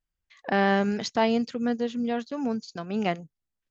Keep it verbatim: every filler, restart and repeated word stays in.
Hum, está entre uma das melhores do mundo, se não me engano.